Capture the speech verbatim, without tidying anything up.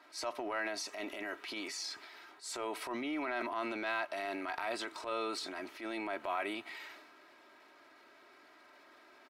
self-awareness, and inner peace. So for me, when I'm on the mat and my eyes are closed and I'm feeling my body,